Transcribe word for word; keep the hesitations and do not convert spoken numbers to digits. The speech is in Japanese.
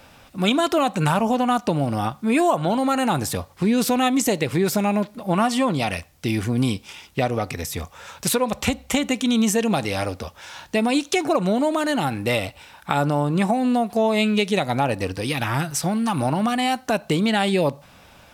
もう今となってなるほどなと思うのは、要はモノマネなんですよ。冬ソナ見せて冬ソナの同じようにやれっていうふうにやるわけですよ。でそれを徹底的に似せるまでやると。で、まあ、一見これモノマネなんで、あの日本のこう演劇なんか慣れてると、いやな、そんなモノマネやったって意味ないよ